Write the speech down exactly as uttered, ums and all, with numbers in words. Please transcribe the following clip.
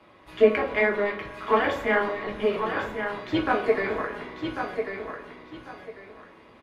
Jacob Airbrick, Connor Snell, and Peyton. Keep up the great work. Keep up the great work. Keep up the great work.